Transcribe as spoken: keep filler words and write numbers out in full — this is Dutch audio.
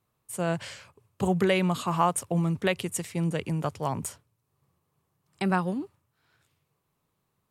uh, problemen gehad om een plekje te vinden in dat land. En waarom?